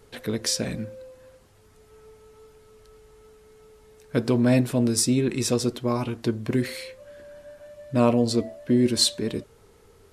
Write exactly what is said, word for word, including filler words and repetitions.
werkelijk zijn. Het domein van de ziel is als het ware de brug naar onze pure spirit.